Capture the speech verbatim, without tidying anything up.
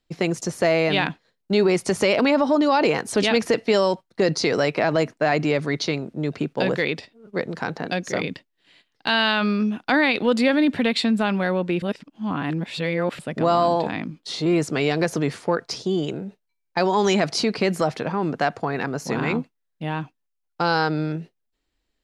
things to say and yeah. new ways to say it. And we have a whole new audience, which yep. makes it feel good too. Like I like the idea of reaching new people Agreed. with written content. Agreed. So. Um, all right. Well, do you have any predictions on where we'll be? Like, oh, I'm sure you're like a well, long time. Geez, my youngest will be fourteen. I will only have two kids left at home at that point, I'm assuming. Wow. Yeah. Um,